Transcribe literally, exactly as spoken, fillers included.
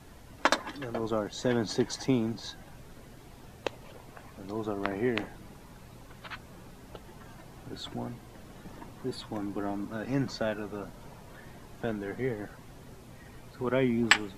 And those are seven sixteenths. And those are right here. This one, this one, but on the inside of the fender here. So what I use was